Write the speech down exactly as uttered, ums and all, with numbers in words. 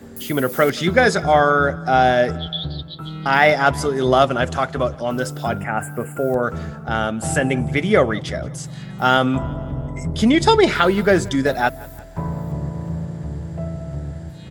human approach. You guys are, uh, I absolutely love, and I've talked about on this podcast before, um, sending video reach outs. Um, can you tell me how you guys do that at